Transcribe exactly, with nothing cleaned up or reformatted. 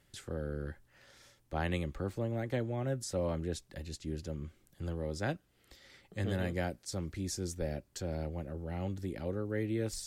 for binding and purfling like I wanted, so I'm just I just used them in the rosette. And mm-hmm. then I got some pieces that uh, went around the outer radius